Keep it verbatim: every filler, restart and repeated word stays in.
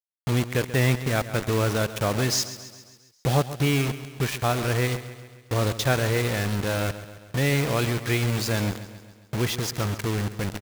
उम्मीद करते हैं कि आपका दो हज़ार चौबीस बहुत ही खुशहाल रहे, बहुत अच्छा रहे, and may all your dreams and wishes come true in twenty